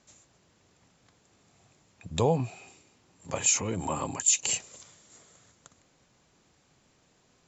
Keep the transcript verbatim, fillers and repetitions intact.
дом большой мамочки.